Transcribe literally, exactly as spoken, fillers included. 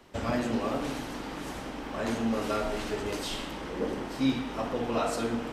Mais um ano, mais um mandato aí que a gente, que a população